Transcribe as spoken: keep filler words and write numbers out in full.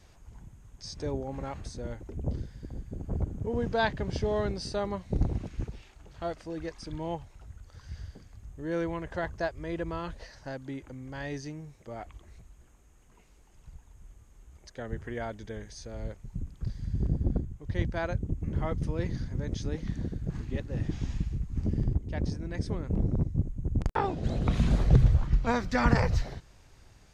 It's still warming up, so we'll be back, I'm sure, in the summer. Hopefully get some more. Really want to crack that meter mark. That'd be amazing, but it's going to be pretty hard to do. So we'll keep at it, and hopefully, eventually, we'll get there. Catch us in the next one. Oh, I've done it!